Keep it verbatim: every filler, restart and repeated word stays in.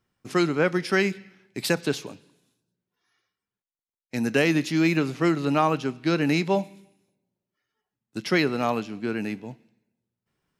the fruit of every tree except this one. In the day that you eat of the fruit of the knowledge of good and evil, the tree of the knowledge of good and evil,